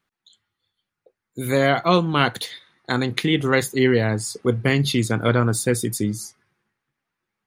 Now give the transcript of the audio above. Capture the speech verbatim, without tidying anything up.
They are all marked and include rest areas with benches and other necessities.